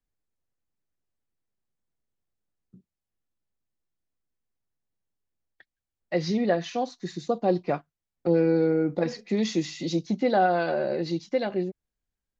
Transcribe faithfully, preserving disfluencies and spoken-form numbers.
J'ai eu la chance que ce soit pas le cas, heu, parce que je suis j'ai quitté la j'ai quitté la région